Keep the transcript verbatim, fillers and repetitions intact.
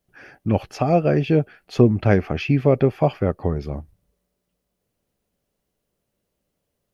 noch zahlreiche, zum Teil verschieferte Fachwerkhäuser.